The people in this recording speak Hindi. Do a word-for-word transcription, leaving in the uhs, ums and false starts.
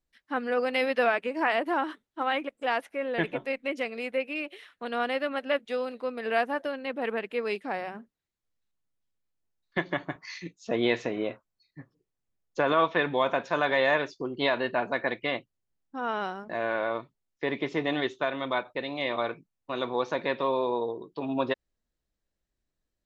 हम लोगों ने भी दबा के खाया था। हमारी क्लास के लड़के तो इतने जंगली थे कि उन्होंने तो मतलब जो उनको मिल रहा था तो उनने भर भर के वही खाया। सही है सही है। चलो फिर, बहुत अच्छा लगा यार स्कूल की यादें ताज़ा करके। हाँ। आ, फिर किसी दिन विस्तार में बात करेंगे, और मतलब हो सके तो तुम मुझे